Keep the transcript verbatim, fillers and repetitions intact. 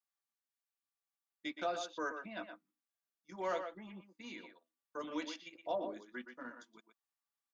Because for him, you are a green field from which he always returns with